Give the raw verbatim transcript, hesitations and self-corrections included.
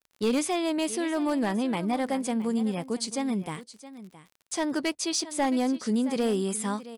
예루살렘의 솔로몬 왕을 만나러 간 장본인이라고 주장한다. 천구백칠십사 년 군인들에 의해서